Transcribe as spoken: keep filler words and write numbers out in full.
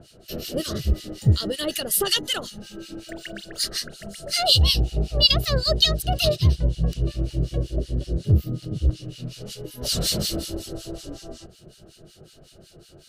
ルナ、危ないから下がってろ。はい、皆さんお気をつけて。